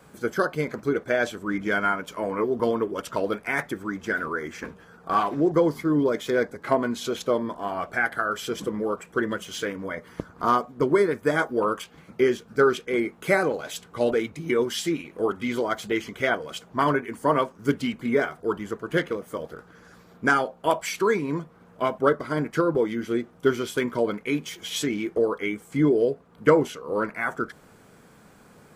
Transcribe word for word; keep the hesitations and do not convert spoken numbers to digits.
If the truck can't complete a passive regen on its own, it will go into what's called an active regeneration. Uh, we'll go through, like, say, like the Cummins system, uh, PACCAR system works pretty much the same way. Uh, the way that that works is there's a catalyst called a D O C, or diesel oxidation catalyst, mounted in front of the D P F, or diesel particulate filter. Now, upstream, up right behind the turbo usually, there's this thing called an H C, or a fuel doser, or an after